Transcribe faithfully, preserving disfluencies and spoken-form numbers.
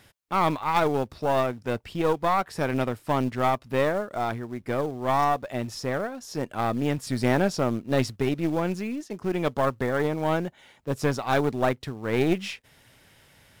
Um, I will plug the P O Box. Had another fun drop there. Uh, here we go. Rob and Sarah sent uh, me and Susanna some nice baby onesies, including a barbarian one that says, "I would like to rage."